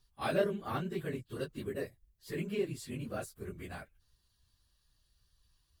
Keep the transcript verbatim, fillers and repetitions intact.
அலறும் ஆந்தைகளைத் துரத்திவிட சிருங்கேரி ஸ்ரீநிவாஸ் விரும்பினார்.